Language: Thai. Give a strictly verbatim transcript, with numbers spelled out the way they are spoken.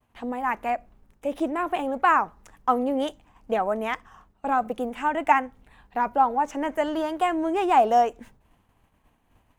ทำไมล่ะแกแกคิดมากไปเองหรือเปล่าเอาอย่างนี้เดี๋ยววันนี้เราไปกินข้าวด้วยกันรับรองว่าฉันจะเลี้ยงแกมื้อใหญ่ๆเลย